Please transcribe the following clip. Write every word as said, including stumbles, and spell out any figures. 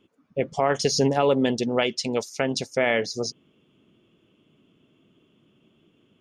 A partisan element in writing of French affairs was